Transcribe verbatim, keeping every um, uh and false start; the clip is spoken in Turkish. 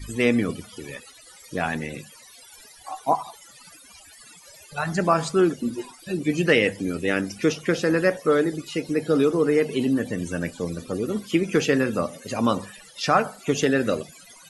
izleyemiyorduk gibi. Yani a, bence başlığı gücü de yetmiyordu. Yani köş, köşeler hep böyle bir şekilde kalıyordu. Orayı hep elimle temizlemek zorunda kalıyordum. Kiwi köşeleri de aman Shark köşeleri de alıp